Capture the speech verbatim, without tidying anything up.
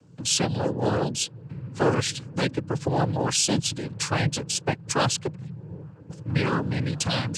Similar words. First, they could perform more sensitive transit spectroscopy, mirror many times